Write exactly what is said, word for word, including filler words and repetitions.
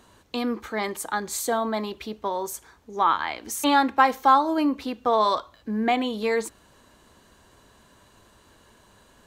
imprints on so many people's lives. And by following people many years